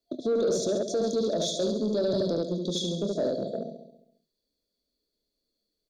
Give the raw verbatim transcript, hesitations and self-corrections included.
wurde es hauptsächlich aus Spendengeldern der britischen Bevölkerung.